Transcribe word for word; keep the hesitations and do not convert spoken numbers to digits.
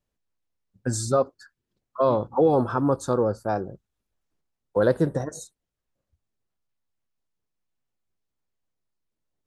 بالظبط. اه، هو محمد ثروت فعلا. ولكن تحس.